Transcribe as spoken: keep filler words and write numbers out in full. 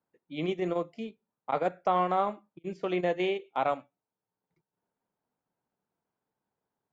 இனிதுநோக்கி அகத்தானாம் இன்சொலினதே அறம்.